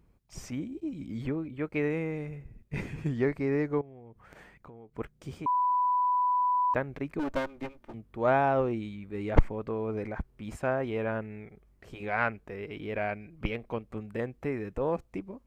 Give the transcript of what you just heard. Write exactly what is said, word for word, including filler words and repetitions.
Sí, y yo, yo quedé, yo quedé como, como, ¿por qué je- tan rico, tan bien puntuado? Y veía fotos de las pizzas y eran gigantes, y eran bien contundentes y de todos tipos.